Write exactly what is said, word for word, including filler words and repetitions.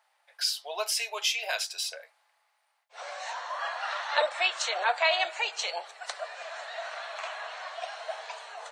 Well, let's see what she has to say. I'm preaching, okay? I'm preaching.